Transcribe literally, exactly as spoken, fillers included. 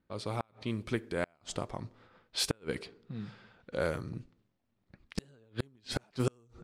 og så har din pligt, det er at stoppe ham stadigvæk. Mm. Øhm, det havde jeg rimelig svært ved